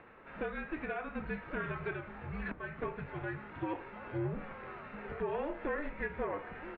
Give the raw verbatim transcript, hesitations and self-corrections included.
So I'm going to take it out of the mixer and I'm going to cut myself into a nice slow ball. Ball? Sorry, you can't talk.